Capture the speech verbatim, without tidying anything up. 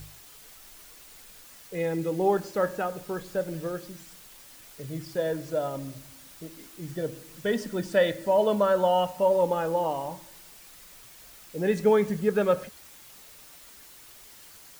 And the Lord starts out the first seven verses, and he says, um, he's going to basically say, follow my law, follow my law. And then he's going to give them a